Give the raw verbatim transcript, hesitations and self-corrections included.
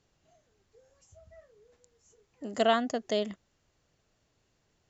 гранд отель